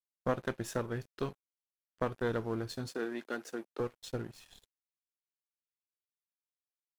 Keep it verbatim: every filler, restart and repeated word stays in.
parte a pesar de esto, parte de la población se dedica al sector servicios.